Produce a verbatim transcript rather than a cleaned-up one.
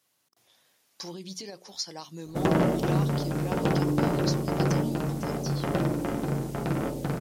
Pour éviter la course à l'armement, l'arc et l'arme carbone sont des matériaux interdits.